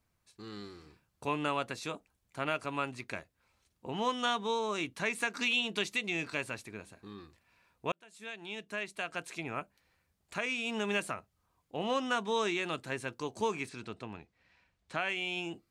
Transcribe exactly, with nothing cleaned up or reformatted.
うん、こんな私を田中卍会おもんなボーイ対策委員として入会させてください、うん、私は入隊した暁には隊員の皆さんおもんなボーイへの対策を講義するとともに隊員